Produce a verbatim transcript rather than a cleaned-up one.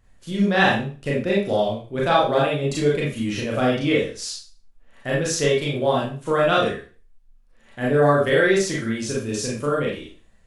Few men can think long without running into a confusion of ideas and mistaking one for another, and there are various degrees of this infirmity.